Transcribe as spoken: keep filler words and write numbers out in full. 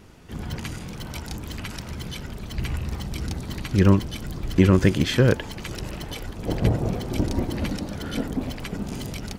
You don't you don't think he should?